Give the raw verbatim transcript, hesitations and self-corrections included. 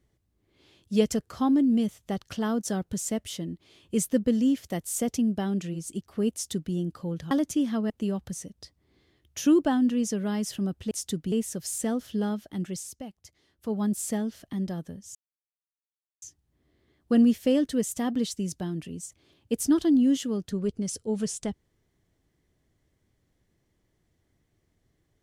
Yet a common myth that clouds our perception is the belief that setting boundaries equates to being cold-hearted. Reality, however, the opposite. True boundaries arise from a place to be a place of self-love and respect for oneself and others. When we fail to establish these boundaries, it's not unusual to witness overstep